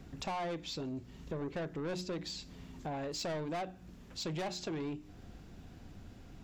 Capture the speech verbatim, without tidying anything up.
types and different characteristics. Uh, so that suggests to me